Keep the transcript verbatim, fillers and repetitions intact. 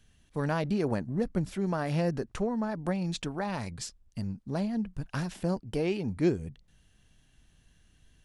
For an idea went ripping through my head that tore my brains to rags. And land, but I felt gay and good.